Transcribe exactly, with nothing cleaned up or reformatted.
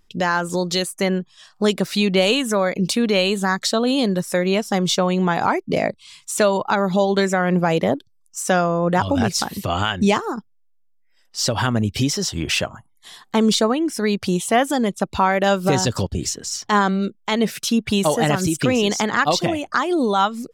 Basel just in like a few days, or in two days actually. In the thirtieth, I'm showing my art there. So our holders are invited. So that oh, will be fun. That's fun. Yeah. So how many pieces are you showing? I'm showing three pieces, and it's a part of... Physical uh, pieces. Um, N F T pieces oh, N F T on screen. Pieces. And actually, okay. I love